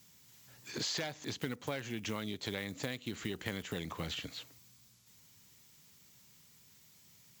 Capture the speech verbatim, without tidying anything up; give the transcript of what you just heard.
Seth, it's been a pleasure to join you today, and thank you for your penetrating questions.